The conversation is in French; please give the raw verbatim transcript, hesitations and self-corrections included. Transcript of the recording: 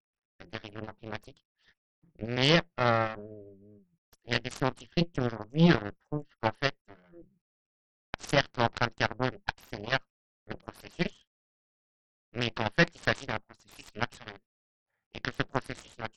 dérèglement climatique. Mais euh, il y a des scientifiques qui aujourd'hui euh, trouvent qu'en fait, euh, certes, l'empreinte carbone accélère le processus, mais qu'en fait, il s'agit d'un processus naturel. Et que ce processus naturel